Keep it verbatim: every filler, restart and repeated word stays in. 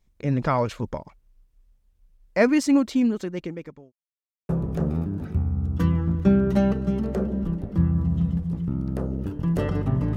in the college football. Every single team looks like they can make a bowl.